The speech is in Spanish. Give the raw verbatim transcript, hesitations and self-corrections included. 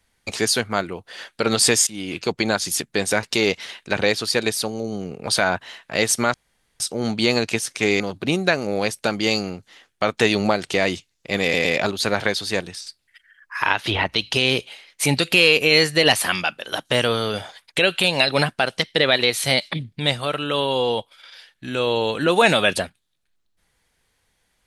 que eso es malo. Pero no sé si, ¿qué opinas? Si se- pensás que las redes sociales son un, o sea, es más un bien el que es que nos brindan o es también parte de un mal que hay en, eh, al usar las redes sociales. Ah, fíjate que siento que es de las ambas, ¿verdad? Pero creo que en algunas partes prevalece mejor lo, lo, lo bueno, ¿verdad?